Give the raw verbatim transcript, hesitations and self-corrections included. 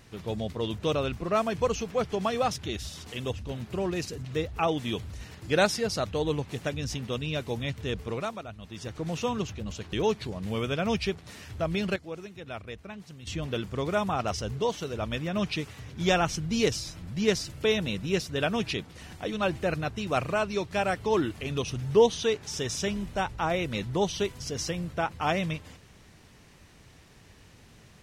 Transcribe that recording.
como productora del programa, y por supuesto May Vázquez en los controles de audio. Gracias a todos los que están en sintonía con este programa, las noticias como son, los que nos estén de ocho a nueve de la noche. También recuerden que la retransmisión del programa a las doce de la medianoche y a las diez, diez pe eme, diez de la noche, hay una alternativa, Radio Caracol, en los doce sesenta a eme, doce sesenta a eme,